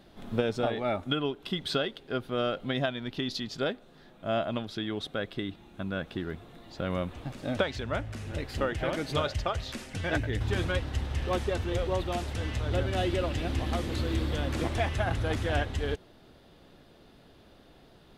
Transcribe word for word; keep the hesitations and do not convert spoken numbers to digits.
There's a oh, wow. little keepsake of uh, me handing the keys to you today, uh, and obviously your spare key and uh, key ring. So um, yeah. thanks, Imran. Excellent. Very kind. Good nice touch. Thank you. Cheers, mate. Drive carefully. Well, well done. Let me know how you get on. Yeah. I hope we'll see you again. Take care. Cheers.